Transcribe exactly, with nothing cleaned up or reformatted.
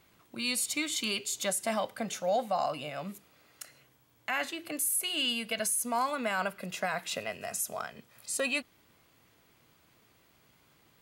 We use two sheets just to help control volume. As you can see, you get a small amount of contraction in this one. So you